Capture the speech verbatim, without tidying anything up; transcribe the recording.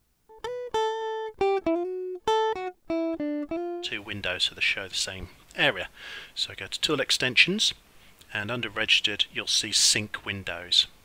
Two windows so they show the same area. So go to Tool Extensions, and under Registered you'll see Sync Windows.